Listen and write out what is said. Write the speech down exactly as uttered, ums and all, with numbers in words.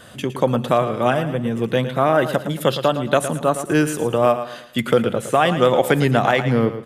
YouTube-Kommentare rein, wenn ihr so denkt, ha, ich habe nie verstanden, wie das und das ist oder wie könnte das sein, oder auch wenn ihr eine eigene